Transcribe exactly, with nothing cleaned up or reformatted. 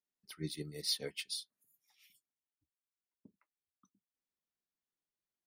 with resume searches.